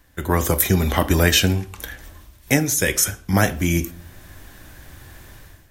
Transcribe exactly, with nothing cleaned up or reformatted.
the growth of human population, insects might be